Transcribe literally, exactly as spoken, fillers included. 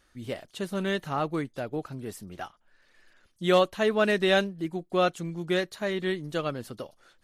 위해 최선을 다하고 있다고 강조했습니다. 이어 타이완에 대한 미국과 중국의 차이를 인정하면서도